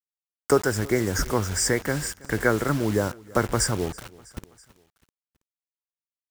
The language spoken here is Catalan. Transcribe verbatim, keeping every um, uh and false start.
totes aquelles coses seques que cal remullar per passar boca.